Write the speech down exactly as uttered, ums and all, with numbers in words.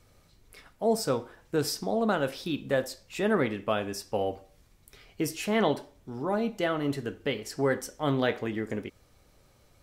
Also, the small amount of heat that's generated by this bulb is channeled right down into the base, where it's unlikely you're going to be.